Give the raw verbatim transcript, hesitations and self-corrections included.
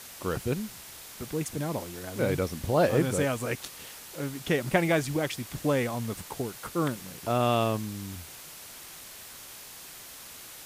Griffin. But Blake's been out all year, hasn't he? Yeah, he doesn't play. I was going to say, I was like, okay, I'm counting guys who actually play on the court currently. Um,